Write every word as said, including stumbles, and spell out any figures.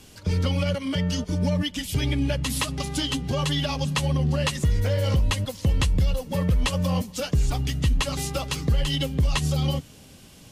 Don't let them make you worry, keep swinging at these suckers till you buried. I was born and raised hell, nigga from the gutter, word the mother I'm touched. I'm kicking dust up, ready to bust out.